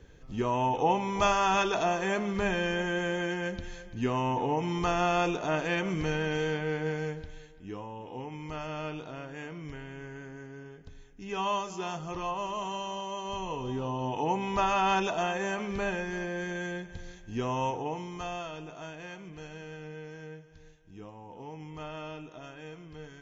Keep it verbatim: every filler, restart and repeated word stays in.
يا أم الأئمة يا أم الأئمة يا أم الأئمة يا زهراء يا أم الأئمة يا أم الأئمة يا أم الأئمة